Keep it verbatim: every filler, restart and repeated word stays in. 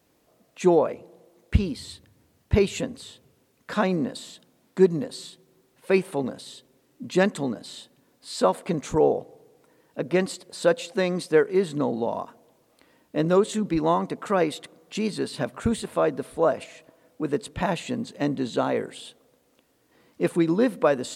joy, peace, patience, kindness, goodness, faithfulness, gentleness, self-control. Against such things there is no law. And those who belong to Christ Jesus have crucified the flesh with its passions and desires. If we live by the